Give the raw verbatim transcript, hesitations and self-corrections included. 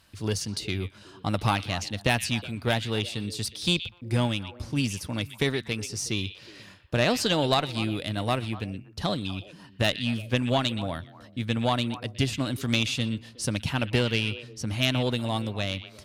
listened to on the podcast. And if that's you, congratulations. Just keep going, please. It's one of my favorite things to see. But I also know a lot of you, and a lot of you have been telling me that you've been wanting more. You've been wanting additional information, some accountability, some hand-holding along the way.